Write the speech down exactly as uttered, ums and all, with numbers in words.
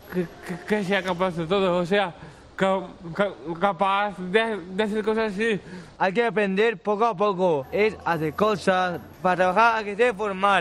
que, que, que sea capaz de todo, o sea, ca, ca, capaz de, de hacer cosas así. Hay que aprender poco a poco, es hacer cosas para trabajar, hay que ser formal.